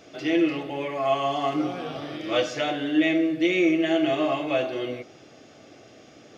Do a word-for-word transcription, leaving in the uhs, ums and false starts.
القرآن وسلم ديننا ودنيانا